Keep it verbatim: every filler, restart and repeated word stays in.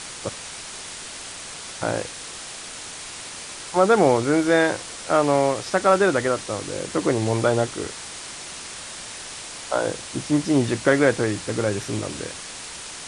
はい。まあでも全然、あの、下から出るだけだったので、特に問題なく、はい。いちにちにじゅっかいぐらいトイレ行ったぐらいで済んだんで。